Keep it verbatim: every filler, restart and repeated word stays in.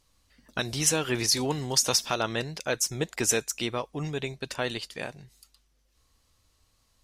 An dieser Revision muss das Parlament als Mitgesetzgeber unbedingt beteiligt werden.